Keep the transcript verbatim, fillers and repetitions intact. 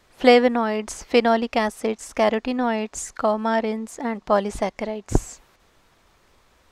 flavonoids, phenolic acids, carotenoids, coumarins and polysaccharides.